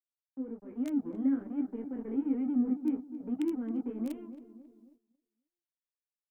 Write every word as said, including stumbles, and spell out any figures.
ஒரு வழியா எல்லா அரியர் பேப்பர்களையும் எழுதி முடிச்சு டிகிரி வாங்கிட்டேனே.